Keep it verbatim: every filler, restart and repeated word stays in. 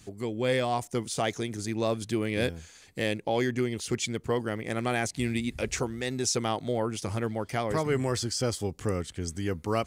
will go way off the cycling because he loves doing it. Yeah. And all you're doing is switching the programming. And I'm not asking you to eat a tremendous amount more, just one hundred more calories. Probably a more successful approach because the abrupt